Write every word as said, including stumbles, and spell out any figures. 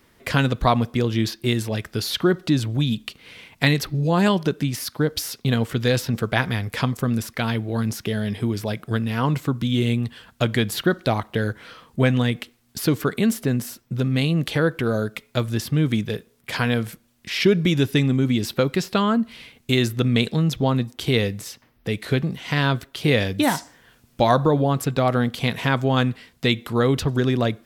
Kind of the problem with Beetlejuice is like the script is weak. And it's wild that these scripts, you know, for this and for Batman come from this guy, Warren Scarron, who was like renowned for being a good script doctor. When like, so for instance, the main character arc of this movie that kind of should be the thing the movie is focused on is the Maitlands wanted kids. They couldn't have kids. Yeah. Barbara wants a daughter and can't have one. They grow to really like